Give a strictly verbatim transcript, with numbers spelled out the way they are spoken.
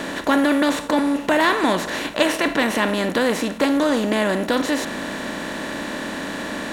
Cuando nos compramos este pensamiento de si tengo dinero, entonces